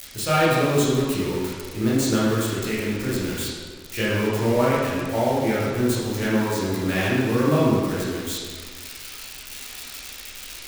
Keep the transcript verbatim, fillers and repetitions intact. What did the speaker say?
Besides those who were killed, immense numbers were taken prisoners. General Croy and all the other principal generals in command were among the prisoners.